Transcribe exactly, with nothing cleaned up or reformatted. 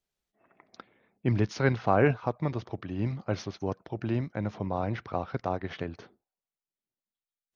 Im letzteren Fall hat man das Problem als das Wortproblem einer formalen Sprache dargestellt.